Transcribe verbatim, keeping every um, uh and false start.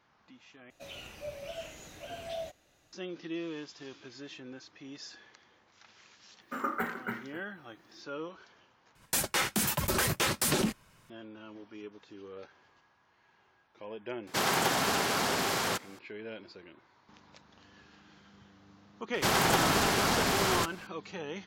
de-shine. The thing to do is to position this piece on here, like so. And uh, we'll be able to uh, call it done. I'll show you that in a second. Okay, on. Okay,